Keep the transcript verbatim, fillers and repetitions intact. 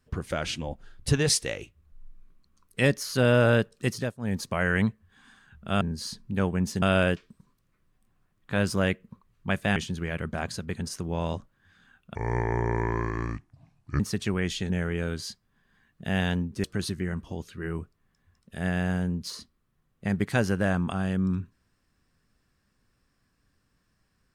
professional to this day. It's uh, it's definitely inspiring. Um, no incident, uh, because like my families, we had our backs up against the wall, uh, in situation scenarios, and did persevere and pull through, and and because of them, I'm